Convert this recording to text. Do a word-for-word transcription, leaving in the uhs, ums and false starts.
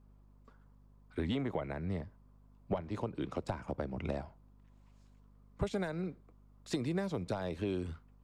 หรือยิ่งไปกว่านั้นเนี่ยวันที่คนอื่นเขาจากเราไปหมดแล้วเพราะฉะนั้นสิ่งที่น่าสนใจคือ